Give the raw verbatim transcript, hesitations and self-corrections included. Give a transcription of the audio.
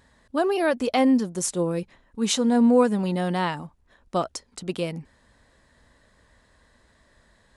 When we are at the end of the story, we shall know more than we know now. But, to begin.